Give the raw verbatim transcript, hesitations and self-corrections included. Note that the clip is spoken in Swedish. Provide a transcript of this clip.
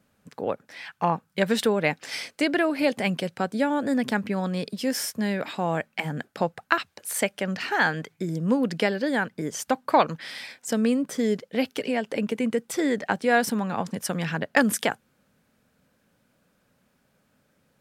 går. Ja, jag förstår det. Det beror helt enkelt på att jag, Nina Campioni, just nu har en pop-up second hand i Modgallerian i Stockholm. Så min tid räcker helt enkelt inte tid att göra så många avsnitt som jag hade önskat.